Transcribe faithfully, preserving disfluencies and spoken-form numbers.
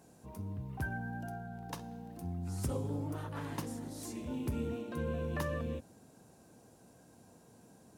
So my eyes can see.